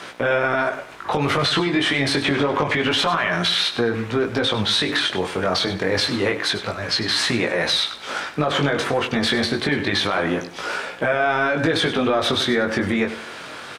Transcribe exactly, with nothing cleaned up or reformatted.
Uh, kommer från Swedish Institute of Computer Science. Det, det, det som S I X står för, alltså inte S I X utan S I C S. Nationellt forskningsinstitut i Sverige. Uh, dessutom då associerat till V